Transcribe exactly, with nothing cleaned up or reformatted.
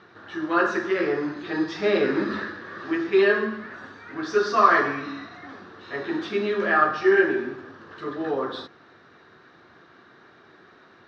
to once again contend with Him, with society, and continue our journey towards